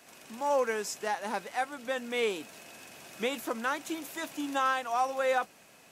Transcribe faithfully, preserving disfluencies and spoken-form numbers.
motors that have ever been made. Made from nineteen fifty-nine all the way up